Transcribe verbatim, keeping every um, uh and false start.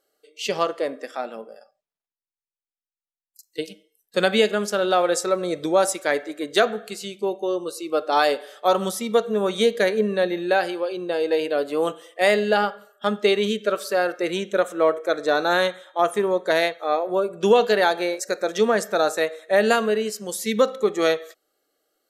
शौहर का इंतकाल हो गया। ठीक है, तो नबी अकरम सल्लल्लाहु अलैहि वसल्लम ने ये दुआ सिखाई थी कि जब किसी को कोई मुसीबत आए और मुसीबत में वो ये कहे इन्ना लिल्लाहि व इन्ना इलैहि राजिऊन, ऐ अल्लाह हम तेरी ही तरफ से और तेरी ही तरफ लौट कर जाना है। और फिर वो कहे, वो एक दुआ करे आगे, इसका तर्जुमा इस तरह से, ऐ अल्लाह मेरी इस मुसीबत को जो है